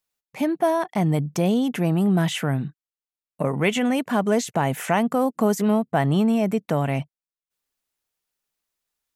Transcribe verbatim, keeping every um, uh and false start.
Pimpa and the Daydreaming Mushroom. Originally published by Franco Cosimo Panini Editore.